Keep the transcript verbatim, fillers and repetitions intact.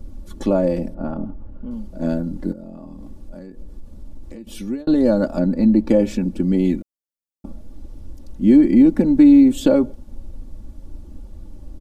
clay, uh, mm. and uh, I, it's really a, an indication to me that you you can be so